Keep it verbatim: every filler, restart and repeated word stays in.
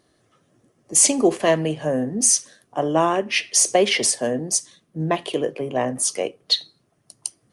The single-family homes are large, spacious homes immaculately landscaped.